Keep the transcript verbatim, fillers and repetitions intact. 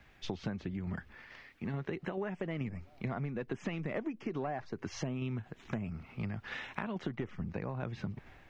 sense of humor. You know, they, they'll laugh at anything. You know, I mean, at the same thing. Every kid laughs at the same thing, you know. Adults are different. They all have some